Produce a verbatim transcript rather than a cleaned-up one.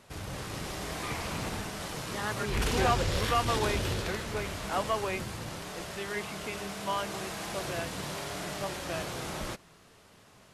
Move out, move out my way. Everybody, out of my way. Incineration cannon is mine when it's so bad. It's so bad.